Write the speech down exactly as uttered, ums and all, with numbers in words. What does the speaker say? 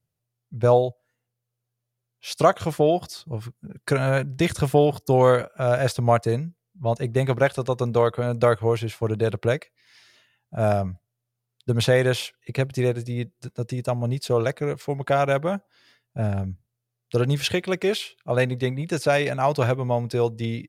wel strak gevolgd, of uh, dicht gevolgd door uh, Aston Martin. Want ik denk oprecht dat dat een dark, uh, dark horse is voor de derde plek. Um, de Mercedes, ik heb het idee dat die, dat die het allemaal niet zo lekker voor elkaar hebben. Um, dat het niet verschrikkelijk is. Alleen ik denk niet dat zij een auto hebben momenteel die